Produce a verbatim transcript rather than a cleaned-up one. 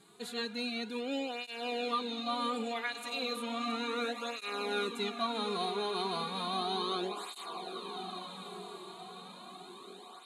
شديد والله عزيز ذو انتقام.